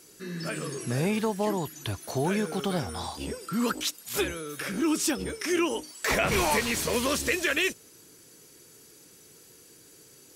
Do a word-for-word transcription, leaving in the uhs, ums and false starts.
メイドバローってこういうことだよな。うわ、きつい。黒じゃん、黒。勝手に想像してんじゃねえ。